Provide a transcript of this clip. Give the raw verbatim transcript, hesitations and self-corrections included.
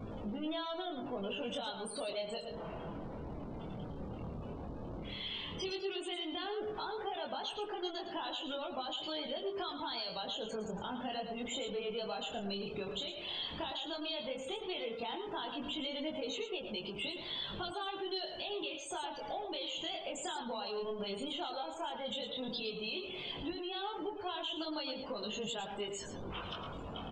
dünyanın konuşacağını söyledi. Twitter üzerinden Ankara Başbakanı'nı karşılıyor başlığıyla bir kampanya başlatıldı. Ankara Büyükşehir Belediye Başkanı Melih Gökçek karşılamaya destek verirken takipçilerini teşvik etmek için pazar günü en geç saat on beşte Esenboğa yolundayız. İnşallah sadece Türkiye değil, dünya bu karşılamayı konuşacak dedi.